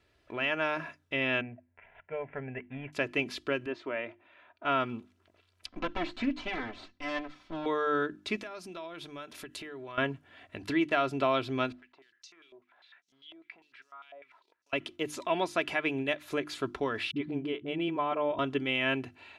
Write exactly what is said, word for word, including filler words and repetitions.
Atlanta and go from the east, I think, spread this way. Um, but there's two tiers, and for two thousand dollars a month for tier one and three thousand dollars a month for tier two, you can drive, like, it's almost like having Netflix for Porsche. You can get any model on demand